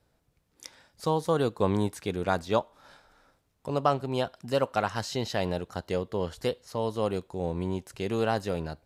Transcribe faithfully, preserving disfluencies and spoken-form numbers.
想像力を身につけるラジオ。この番組はゼロから発信者になる過程を通して想像力を身につけるラジオになって